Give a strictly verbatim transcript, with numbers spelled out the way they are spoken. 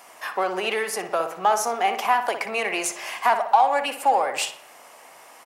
where leaders in both Muslim and Catholic communities have already forged